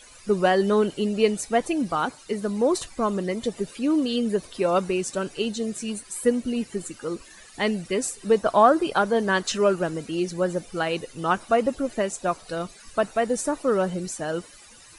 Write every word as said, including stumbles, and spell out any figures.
The well-known Indian sweating bath is the most prominent of the few means of cure based on agencies simply physical, and this, with all the other natural remedies, was applied not by the professed doctor, but by the sufferer himself.